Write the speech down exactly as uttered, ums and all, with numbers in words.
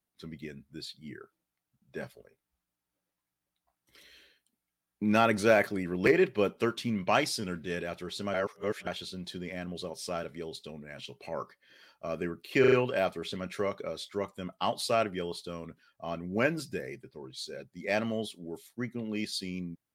to begin this year. Definitely. Not exactly related, but thirteen bison are dead after a semi crashes into the animals outside of Yellowstone National Park. Uh, they were killed after a semi-truck uh, struck them outside of Yellowstone on Wednesday, the authorities said. The animals were frequently seen